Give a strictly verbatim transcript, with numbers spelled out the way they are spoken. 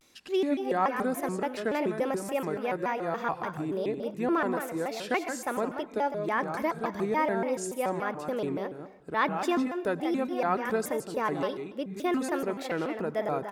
श्रीव्याघ्रसंरक्षणनिगमस्य मर्यादायाः अधीने विद्यमानस्य षड्समर्पितव्याघ्र-अभयारण्यस्य माध्यमेन राज्यं तदीयव्याघ्रसङ्ख्यायै विध्यनुसंरक्षणं ददाति।